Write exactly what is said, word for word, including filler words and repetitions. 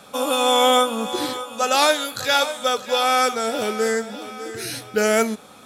ضل يخفف على اهلنا